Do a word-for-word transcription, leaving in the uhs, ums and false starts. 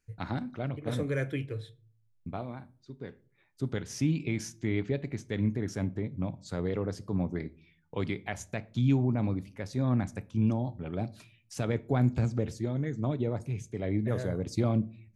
Ajá, claro, Y no son claro. gratuitos. Va, va, súper, súper. Sí, este, fíjate que estaría interesante, ¿no? Saber ahora sí como de, oye, hasta aquí hubo una modificación, hasta aquí no, bla, bla. Saber cuántas versiones, ¿no? Lleva que este, la Biblia, o sea, Ajá. versión